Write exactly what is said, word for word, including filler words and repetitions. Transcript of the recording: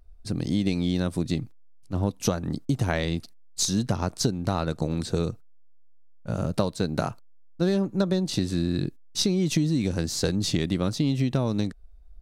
什么一零一那附近，然后转一台直达政大的公车，呃，到政大那边。那边其实信义区是一个很神奇的地方，信义区到那个